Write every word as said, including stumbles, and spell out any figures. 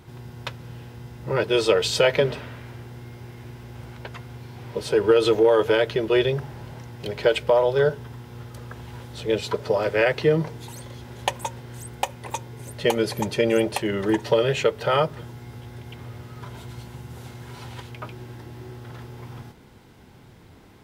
Alright, this is our second, let's say, reservoir of vacuum bleeding in the catch bottle there. So again, just apply vacuum. Tim is continuing to replenish up top.